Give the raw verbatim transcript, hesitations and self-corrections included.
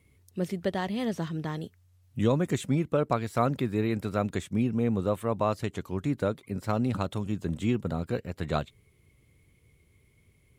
मज़ीद बता रहे हैं रज़ा हमदानी। यौम कश्मीर पर पाकिस्तान के ज़ेरे इंतज़ाम कश्मीर में मुज़फ़्फ़राबाद से चकोटी तक इंसानी हाथों की जंजीर बनाकर एहतजाज।